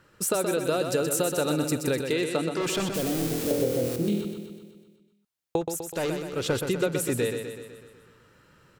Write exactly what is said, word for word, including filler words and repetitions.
ಸಾವಿರದ ಜಲ್ಸಾ ಚಲನಚಿತ್ರಕ್ಕೆ ಸಂತೋಷಂ ಚಲನಚಿತ್ರ ಪ್ರಶಸ್ತಿ ಲಭಿಸಿದೆ.